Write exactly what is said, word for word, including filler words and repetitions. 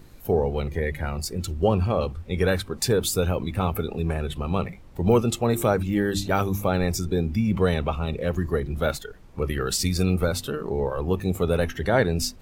four oh one k accounts into one hub and get expert tips that help me confidently manage my money. For more than twenty-five years, Yahoo Finance has been the brand behind every great investor. Whether you're a seasoned investor or are looking for that extra guidance,